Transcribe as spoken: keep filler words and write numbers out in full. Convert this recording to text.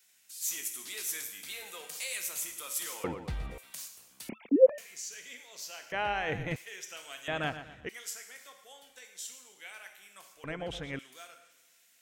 Si estuvieses viviendo esa situación. Y seguimos acá esta mañana en el segmento Ponte en su lugar. Aquí nos ponemos en el lugar